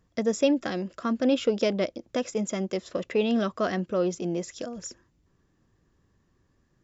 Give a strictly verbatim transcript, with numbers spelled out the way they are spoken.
At the same time, companies should get the tax incentives for training local employees in these skills.